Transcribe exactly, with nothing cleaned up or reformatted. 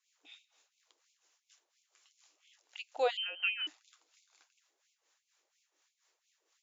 Прикольно.